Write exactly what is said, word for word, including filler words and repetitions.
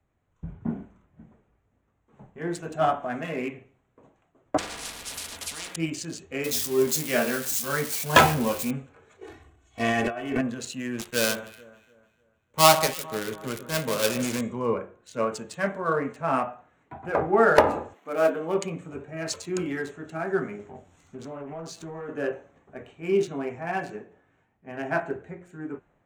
Here's the top I made. Three pieces edge glued together, very plain looking. And I even just used the pocket screws to assemble it. I didn't even glue it. So it's a temporary top that worked, but I've been looking for the past two years for tiger maple. There's only one store that occasionally has it, and I have to pick through the